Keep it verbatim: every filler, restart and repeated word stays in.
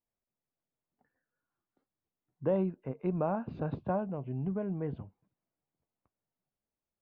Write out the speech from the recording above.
Dave et Emma s'installent dans une nouvelle maison.